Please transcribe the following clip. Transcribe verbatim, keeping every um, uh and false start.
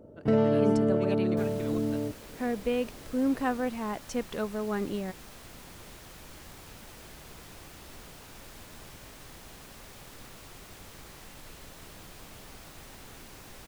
into the waiting room. Her big, plume-covered hat tipped over one ear.